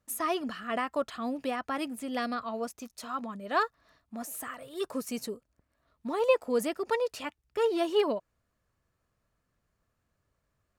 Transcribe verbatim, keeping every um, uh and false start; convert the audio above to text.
साइक भाडाको ठाउँ व्यापारिक जिल्लामा अवस्थित छ भनेर म साह्रै खुसी छु। मैले खोजेको पनि ठ्याक्कै यही हो।